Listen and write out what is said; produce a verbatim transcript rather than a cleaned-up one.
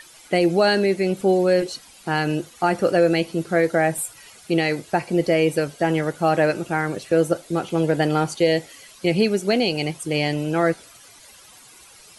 they were moving forward. Um, I thought they were making progress. You know, back in the days of Daniel Ricciardo at McLaren, which feels much longer than last year, you know, he was winning in Italy, and Norris